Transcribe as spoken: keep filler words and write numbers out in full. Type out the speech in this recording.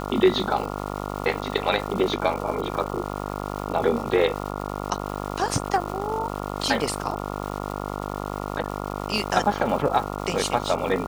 入れ時間、レンジでもね、入れ時間が短くなるので。あ、パスタもチンですか？はい。はい、あ、パスタも、あ、パスタもレン